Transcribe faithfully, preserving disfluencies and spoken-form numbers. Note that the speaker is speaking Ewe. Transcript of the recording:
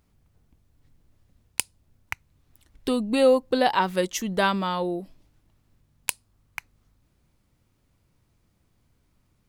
Togbɛwo kple avetu damawo.